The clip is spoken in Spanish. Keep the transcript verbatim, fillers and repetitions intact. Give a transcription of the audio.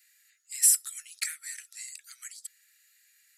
Es cónica verde amarilla.